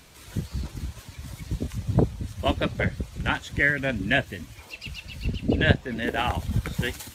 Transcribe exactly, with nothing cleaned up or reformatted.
Walk up there. Not scared of nothing. Nothing at all. See?